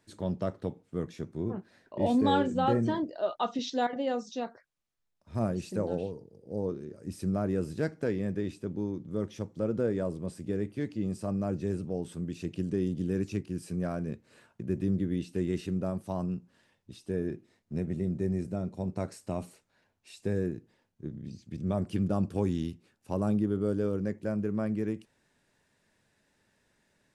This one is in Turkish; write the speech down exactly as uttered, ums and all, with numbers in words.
Kontak Top Workshop'u. Hı. Onlar işte zaten den... afişlerde yazacak. Ha işte isimler. o o isimler yazacak da yine de işte bu workshopları da yazması gerekiyor ki insanlar cezbolsun bir şekilde ilgileri çekilsin yani. Dediğim gibi işte Yeşim'den fan, işte ne bileyim Deniz'den kontak staff, işte bilmem kimden poi falan gibi böyle örneklendirmen gerek.